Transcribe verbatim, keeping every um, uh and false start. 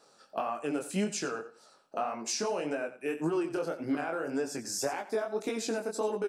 uh, in the future, um, showing that it really doesn't matter in this exact application if it's a little bit